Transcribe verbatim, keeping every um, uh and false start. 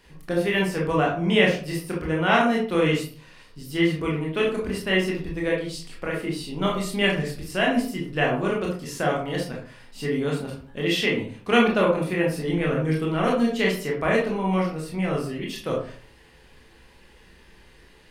Конференция была междисциплинарной, то есть здесь были не только представители педагогических профессий, но и смежных специальностей для выработки совместных серьезных решений. Кроме того, конференция имела международное участие, поэтому можно смело заявить, что